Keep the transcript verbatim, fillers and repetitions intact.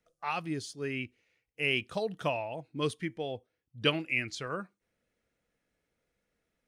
obviously a cold call. Most people don't answer.